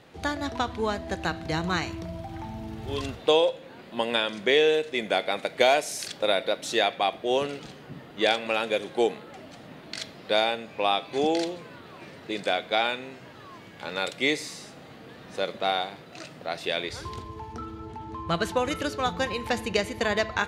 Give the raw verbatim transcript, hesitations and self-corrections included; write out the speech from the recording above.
Tanah Papua tetap damai. Untuk mengambil tindakan tegas terhadap siapapun yang melanggar hukum dan pelaku tindakan anarkis serta rasialis. Mabes Polri terus melakukan investigasi terhadap